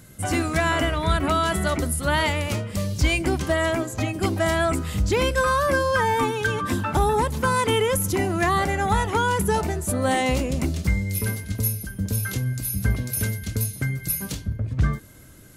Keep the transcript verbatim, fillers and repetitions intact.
To ride in a one-horse open sleigh. Jingle bells, jingle bells, jingle all the way. Oh, what fun it is to ride in a one-horse open sleigh.